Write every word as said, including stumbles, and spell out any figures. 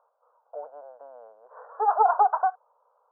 กูยินดี